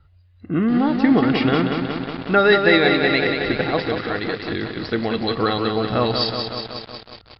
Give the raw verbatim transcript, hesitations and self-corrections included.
Mm, not too much, no. No, they, they, they make it to the house they were trying to get to, because they wanted to look around their old house.